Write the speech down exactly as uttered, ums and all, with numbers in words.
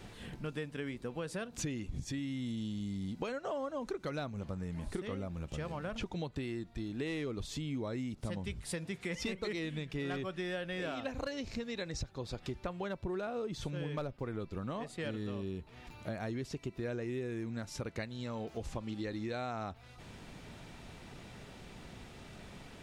no te entrevisto, ¿puede ser? Sí, sí. Bueno, no, no, creo que hablamos la pandemia. Creo ¿Sí? que hablamos la pandemia. ¿Llegamos a hablar? Yo como te, te leo, lo sigo ahí, estamos. Sentí, sentís que siento que, que la cotidianidad. Y las redes generan esas cosas que están buenas por un lado y son sí. muy malas por el otro, ¿no? Es cierto. Eh, hay veces que te da la idea de una cercanía o, o familiaridad